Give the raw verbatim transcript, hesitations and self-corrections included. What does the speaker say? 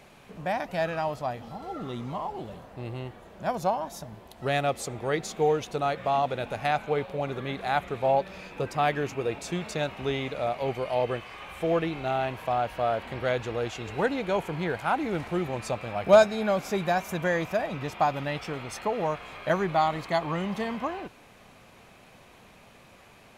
back at it, I was like, holy moly. Mm-hmm. That was awesome. Ran up some great scores tonight, Bob, and at the halfway point of the meet after vault, the Tigers with a two-tenth lead uh, over Auburn, forty-nine five five. Congratulations. Where do you go from here? How do you improve on something like well, that? Well, you know, see, that's the very thing. Just by the nature of the score, everybody's got room to improve.